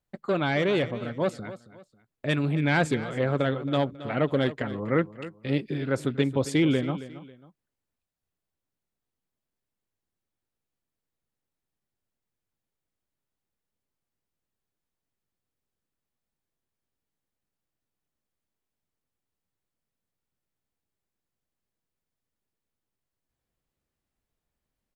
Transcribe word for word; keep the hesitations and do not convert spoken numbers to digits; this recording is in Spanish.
Con aire y es otra cosa. En un gimnasio es otra cosa. No, claro, con el calor eh, eh, resulta imposible, ¿no?